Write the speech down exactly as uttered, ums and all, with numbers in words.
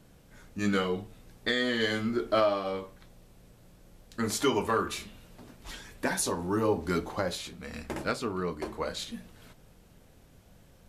you know, and uh, and still a virgin? That's a real good question, man. That's a real good question.